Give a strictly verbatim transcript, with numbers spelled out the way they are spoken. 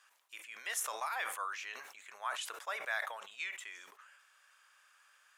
If you missed the live version, you can watch the playback on YouTube.